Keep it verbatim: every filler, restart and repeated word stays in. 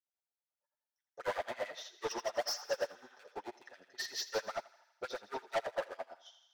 Però a més és una tasca de lluita política antisistema desenvolupada per dones.